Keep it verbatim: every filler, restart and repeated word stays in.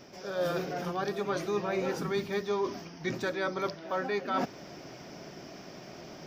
हमारे जो मजदूर भाई हैं, श्रमिक हैं, जो दिनचर्या मतलब पर डे काम